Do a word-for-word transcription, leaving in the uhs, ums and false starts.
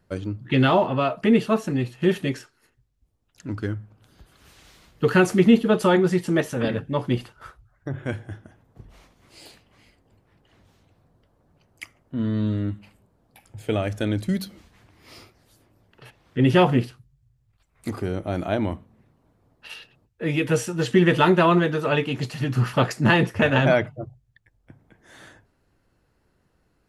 Genau, aber bin ich trotzdem nicht. Hilft nichts. Okay. Du kannst mich nicht überzeugen, dass ich zum Messer werde. Noch nicht. Hm, vielleicht eine Tüte. Bin ich auch nicht. Okay, ein Eimer. Äh, Das, das Spiel wird lang dauern, wenn du jetzt alle Gegenstände durchfragst. Nein, kein Ja, Eimer. klar.